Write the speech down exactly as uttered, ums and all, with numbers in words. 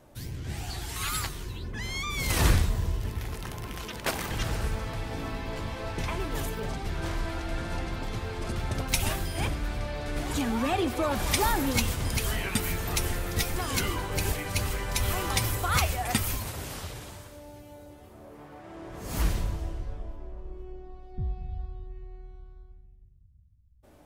Get ready for a flurry! I'm on fire!